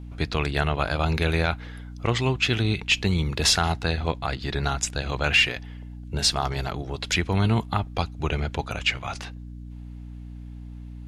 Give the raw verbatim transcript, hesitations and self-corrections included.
kapitoly Janova evangelia rozloučili čtením desátého a jedenáctého verše. Dnes vám je na úvod připomenu a pak budeme pokračovat.